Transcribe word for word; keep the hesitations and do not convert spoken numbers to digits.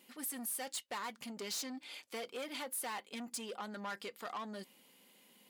It was in such bad condition that it had sat empty on the market for almost